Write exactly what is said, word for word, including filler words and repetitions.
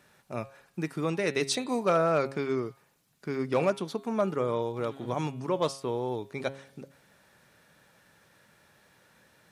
어, 근데 그건데 내 친구가 그, 그 영화 쪽 소품 만들어요. 그래갖고 음. 한번 물어봤어. 그러니까